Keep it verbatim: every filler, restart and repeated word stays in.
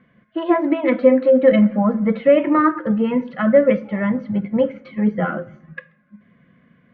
He has been attempting to enforce the trademark against other restaurants with mixed results.